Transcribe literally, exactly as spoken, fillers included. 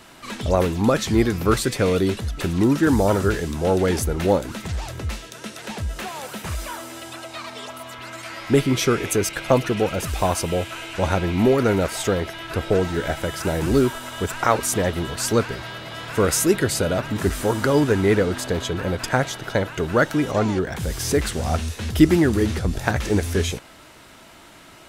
allowing much needed versatility to move your monitor in more ways than one, making sure it's as comfortable as possible while having more than enough strength to hold your F X nine loop without snagging or slipping. For a sleeker setup, you can forego the NATO extension and attach the clamp directly onto your F X six rod, keeping your rig compact and efficient.